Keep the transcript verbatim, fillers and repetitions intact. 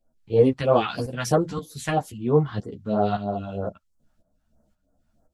يعني انت لو ع- رسمت نص ساعة في اليوم هتبقى